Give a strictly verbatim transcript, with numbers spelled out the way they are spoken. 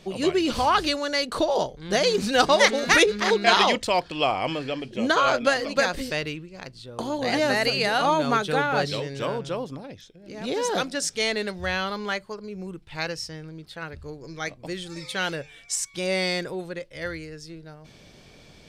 You be hogging when they call. Mm-hmm. They know. People know. Now, you talked a lot. I'm gonna, I'm gonna no, no, but we got Fetty, we got Joe. Oh yeah, Fetty. Oh my Joe gosh, Joe, Joe, Joe's nice. Yeah, yeah. I'm, just, I'm just scanning around. I'm like, well, let me move to Patterson. Let me try to go. I'm like visually trying to scan over the areas, you know.